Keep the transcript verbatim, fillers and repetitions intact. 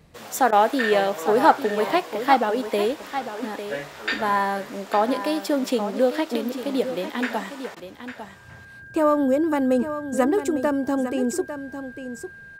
Sau đó thì phối hợp cùng với khách khai báo y tế và có những cái chương trình đưa khách đến những cái điểm đến an toàn. Theo ông Nguyễn Văn Minh, Giám đốc Trung tâm Thông tin Xúc